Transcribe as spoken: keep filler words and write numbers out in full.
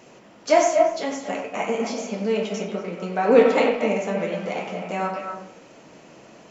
Just, just like I actually have no interest in procreating, but I would try to have somebody that I can tell